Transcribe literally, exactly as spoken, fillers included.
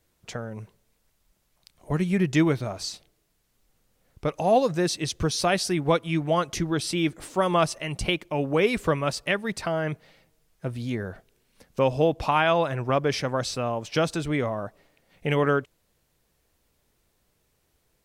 turn. What are you to do with us? But all of this is precisely what you want to receive from us and take away from us every time of year, the whole pile and rubbish of ourselves, just as we are, in order